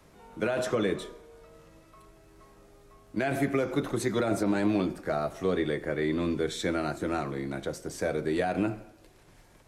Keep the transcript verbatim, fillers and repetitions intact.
Dragi colegi, ne-ar fi plăcut cu siguranță mai mult ca florile care inundă scena naționalului în această seară de iarnă